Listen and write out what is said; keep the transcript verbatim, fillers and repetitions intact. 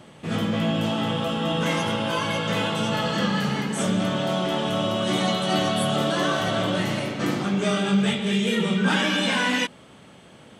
I'm gonna make you a man.